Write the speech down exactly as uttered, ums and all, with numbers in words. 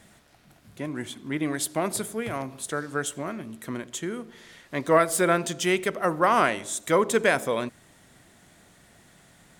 Again, re- reading responsively, I'll start at verse one and you come in at two. And God said unto Jacob, Arise, go to Bethel, and